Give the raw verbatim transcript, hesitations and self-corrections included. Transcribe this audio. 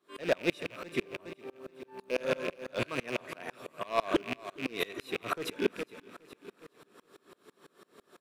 哎，两位喜欢喝酒吗？呃，孟岩老师爱喝啊，你也喜欢喝酒，喝酒，喝酒。